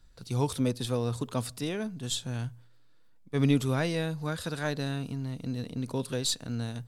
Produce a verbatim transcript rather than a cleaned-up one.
dat hij hoogtemeters wel goed kan verteren. Dus uh, ik ben benieuwd hoe hij, uh, hoe hij gaat rijden in, uh, in, de, in de goldrace. En uh,